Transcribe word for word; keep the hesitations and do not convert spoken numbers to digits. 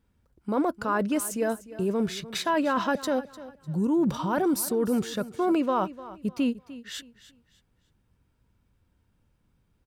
मम कार्यस्य एवं शिक्षायाः च गुरुभारं सोढुं शक्नोमि वा इति